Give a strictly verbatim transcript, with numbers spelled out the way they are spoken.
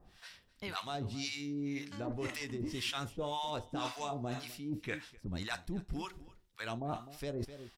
la magie, la beauté de ses chansons, sa voix magnifique. Il a tout pour vraiment faire